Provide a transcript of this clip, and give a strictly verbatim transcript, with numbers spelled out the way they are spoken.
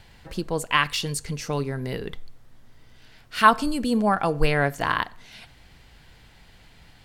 people's actions control your mood. How can you be more aware of that?